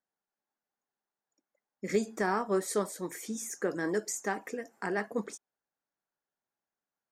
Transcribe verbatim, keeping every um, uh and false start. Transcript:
Rita ressent son fils comme un obstacle à l'accomplissement.